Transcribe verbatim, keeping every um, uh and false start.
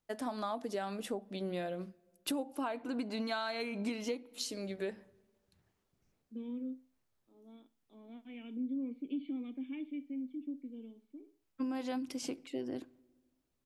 Tam ne yapacağımı çok bilmiyorum. Çok farklı bir dünyaya girecekmişim gibi. Doğru. Allah, Allah yardımcın olsun. İnşallah da her şey senin için çok güzel olsun. Umarım teşekkür ederim.